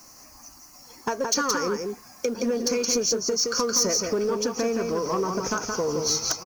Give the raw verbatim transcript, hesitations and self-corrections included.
At the time, implementations of this concept were not available on other platforms.